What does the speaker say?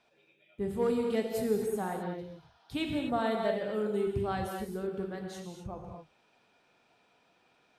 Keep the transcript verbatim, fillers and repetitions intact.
Before you get too excited, keep in mind that it only applies to low-dimensional problems.